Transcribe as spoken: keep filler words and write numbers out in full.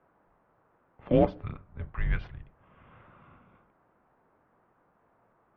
faster than previously.